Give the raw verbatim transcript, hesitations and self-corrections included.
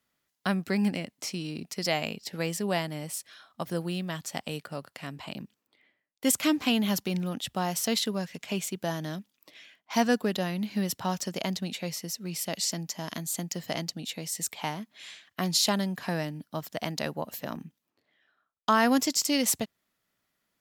I'm bringing it to you today to raise awareness of the We Matter A C O G campaign. This campaign has been launched by social worker Casey Berner, Heather Guidone, who is part of the Endometriosis Research Centre and Centre for Endometriosis Care, and Shannon Cohen of the Endo What film. I wanted to do this spe-